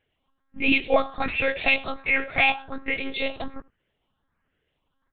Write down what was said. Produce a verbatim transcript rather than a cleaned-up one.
These were pressure type of aircraft with the engine